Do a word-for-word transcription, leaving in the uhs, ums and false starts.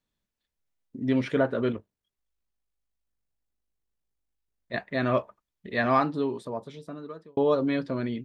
دي مشكله هتقابله. يعني يعني هو يعني هو عنده سبعتاشر سنه دلوقتي وهو مية وتمانين.